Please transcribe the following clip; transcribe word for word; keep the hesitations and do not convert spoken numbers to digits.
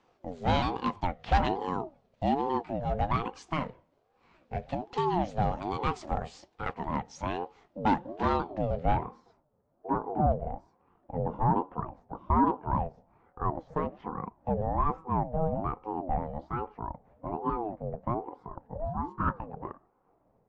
Then, after killing you, he will enter your nomadic state. It continues though in the next verse, after that, saying, but don't do this. Don't do this. In the holy place, the holy place, or the sanctuary, and the last now doing that to you in the sanctuary. And again, you can defend yourself, but this is nothing about.